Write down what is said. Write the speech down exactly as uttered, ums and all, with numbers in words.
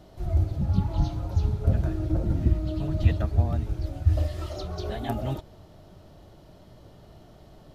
Mua chết đó con đã nhầm nó